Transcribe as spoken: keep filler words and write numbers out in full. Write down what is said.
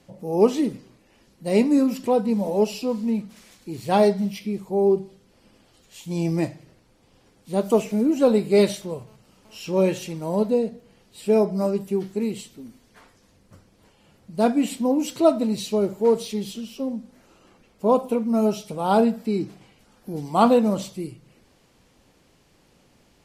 poziv da i mi uskladimo osobni i zajednički hod s njime. Zato smo i uzeli geslo svoje sinode, sve obnoviti u Kristu. Da bismo uskladili svoj hod s Isusom, potrebno je ostvariti u malenosti